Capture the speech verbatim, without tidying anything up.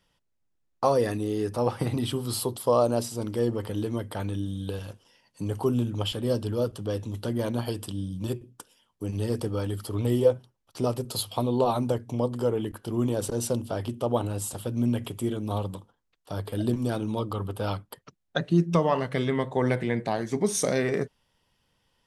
اه يعني طبعا يعني شوف الصدفة، انا اساسا جاي بكلمك عن ال... ان كل المشاريع دلوقتي بقت متجهة ناحية النت، وان هي تبقى الكترونية. طلعت انت سبحان الله عندك متجر الكتروني اساسا، فاكيد طبعا هستفاد منك كتير النهاردة. فكلمني عن المتجر بتاعك. اكيد طبعا هكلمك واقول لك اللي انت عايزه. بص، آه،